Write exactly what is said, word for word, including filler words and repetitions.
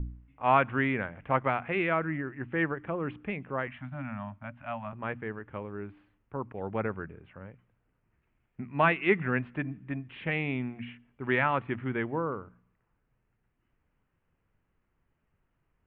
Audrey, and I talk about, hey, Audrey, your your favorite color is pink, right? She goes, no, no, no, that's Ella. My favorite color is purple, or whatever it is, right? My ignorance didn't didn't change the reality of who they were.